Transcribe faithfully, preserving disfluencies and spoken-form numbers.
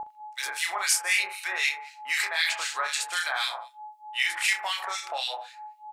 is if you want to save big, you can actually register now, use coupon code Paul,